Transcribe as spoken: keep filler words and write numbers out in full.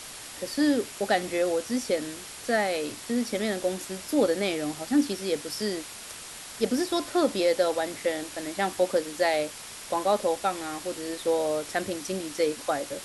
可是我感觉我之前在就是前面的公司做的内容，好像其实也不是，也不是说特别的完全可能像 focus 在广告投放啊，或者是说产品经理这一块的。